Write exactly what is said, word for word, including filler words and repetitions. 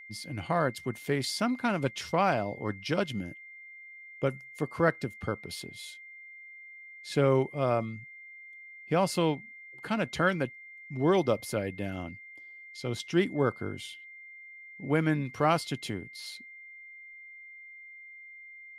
and hearts would face some kind of a trial or judgment, but for corrective purposes. So um, he also kind of turned the world upside down. So street workers, women prostitutes,